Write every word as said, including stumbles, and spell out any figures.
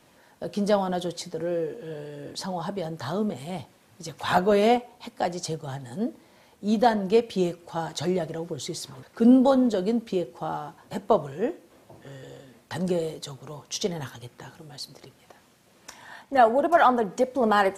긴장 완화 조치들을 상호 합의한 다음에 이제 과거의 핵까지 제거하는 이 단계 비핵화 전략이라고 볼 수 있습니다. 근본적인 비핵화 해법을 단계적으로 추진해 나가겠다 그런 말씀드립니다. Now, what about on the diplomatic